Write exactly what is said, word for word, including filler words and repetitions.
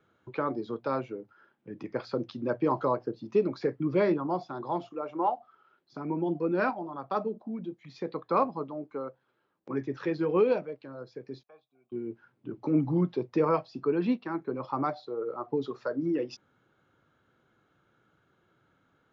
aucun des otages, euh, des personnes kidnappées encore activité. Donc cette nouvelle, évidemment, c'est un grand soulagement. C'est un moment de bonheur. On n'en a pas beaucoup depuis le sept octobre. Donc euh, on était très heureux avec euh, cette espèce de, de, de compte-gouttes terreur psychologique hein, que le Hamas euh, impose aux familles. À